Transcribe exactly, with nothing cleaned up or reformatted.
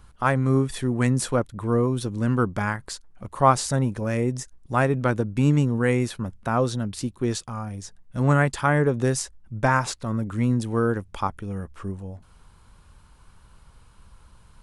I move through windswept groves of limber backs, across sunny glades, lighted by the beaming rays from a thousand obsequious eyes, and when I tired of this, basked on the greensward of popular approval.